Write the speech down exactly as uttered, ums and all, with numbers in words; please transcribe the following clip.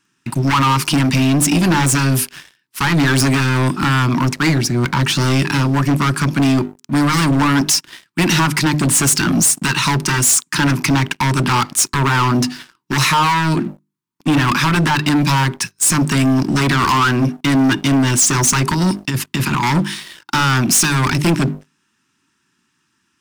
like one-off campaigns, even as of five years ago, um, or three years ago, actually, uh, working for a company, we really weren't, we didn't have connected systems that helped us kind of connect all the dots around, well, how, you know, how did that impact something later on in in the sales cycle, if if at all? Um, so I think that